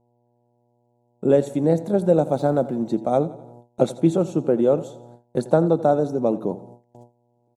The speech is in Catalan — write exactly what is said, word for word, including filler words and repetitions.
Les finestres de la façana principal, als pisos superiors, estan dotades de balcó.